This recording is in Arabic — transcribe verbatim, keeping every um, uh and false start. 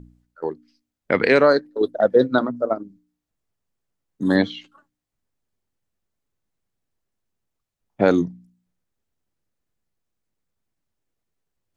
طب ايه رأيك لو اتقابلنا مثلا؟ ماشي. حلو.